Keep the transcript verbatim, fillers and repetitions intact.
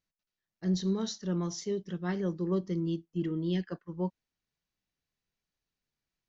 Ens mostra amb el seu treball el dolor tenyit d'ironia que provoca